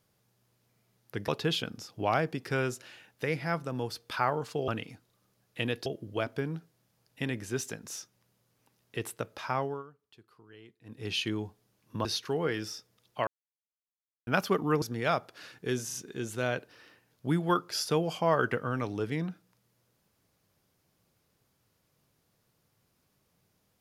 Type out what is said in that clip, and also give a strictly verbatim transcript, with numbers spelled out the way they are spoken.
The politicians. Why? Because they have the most powerful money and it's a weapon in existence. It's the power to create an issue that destroys our. And that's what reels me up is, is that we work so hard to earn a living.